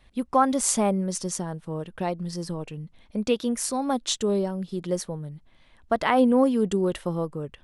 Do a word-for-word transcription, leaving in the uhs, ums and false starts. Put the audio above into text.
"You condescend, Mister Sandford," cried Missus Horton, "in taking so much to a young heedless woman. But I know you do it for her good."